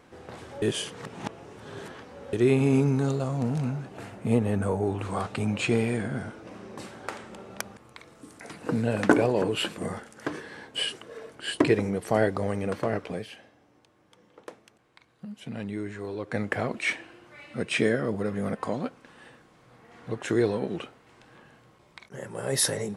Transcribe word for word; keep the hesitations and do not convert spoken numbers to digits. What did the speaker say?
Is sitting alone in an old rocking chair. And uh, bellows for getting the fire going in a fireplace. It's an unusual looking couch, or chair, or whatever you want to call it. Looks real old. Man, my eyesight ain't